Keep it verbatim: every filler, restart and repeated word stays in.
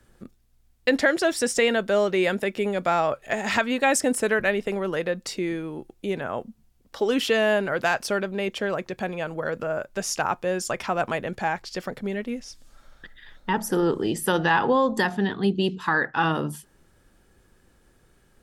In terms of sustainability, I'm thinking about, have you guys considered anything related to, you know, pollution or that sort of nature, like depending on where the, the stop is, like how that might impact different communities? Absolutely. So that will definitely be part of